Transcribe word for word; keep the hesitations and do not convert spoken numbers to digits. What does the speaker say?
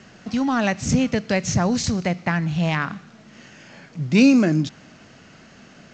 Jumalat seetõttu, et sa usud, et ta on hea. Demons